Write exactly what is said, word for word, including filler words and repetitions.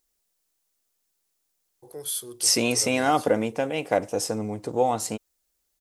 Eu consulto Sim, sim, não, futuramente. pra mim também, cara, tá sendo muito bom, assim.